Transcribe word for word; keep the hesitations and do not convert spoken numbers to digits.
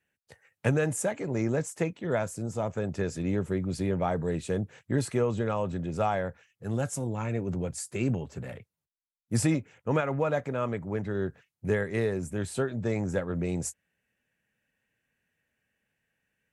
And then secondly, let's take your essence, authenticity, your frequency and vibration, your skills, your knowledge and desire, and let's align it with what's stable today. You see, no matter what economic winter there is, there's certain things that remain